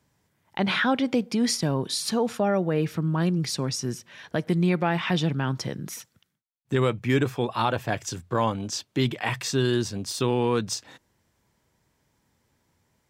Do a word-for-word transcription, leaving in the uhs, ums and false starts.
And how did they do so so far away from mining sources like the nearby Hajar Mountains? There were beautiful artifacts of bronze, big axes and swords.